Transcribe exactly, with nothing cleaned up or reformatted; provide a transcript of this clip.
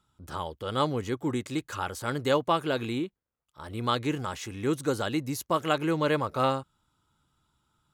धांवतना म्हजे कूडींतली खारसाण देंवपाक लागली आनी मागीर नाशिल्ल्योच गजाली दिसपाक लागल्यो मरे म्हाका.